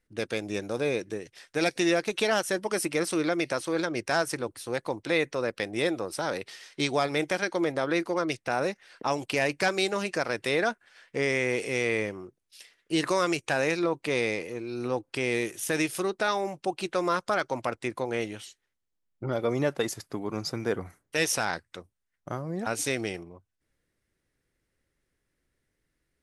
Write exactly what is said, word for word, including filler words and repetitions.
Dependiendo de, de, de la actividad que quieras hacer, porque si quieres subir la mitad, subes la mitad, si lo subes completo, dependiendo, ¿sabes? Igualmente es recomendable ir con amistades, aunque hay caminos y carreteras, eh, em, ir con amistades es lo que, lo que se disfruta un poquito más para compartir con ellos. Una caminata, dices tú, por un sendero. Exacto, Ah, mira. así mismo.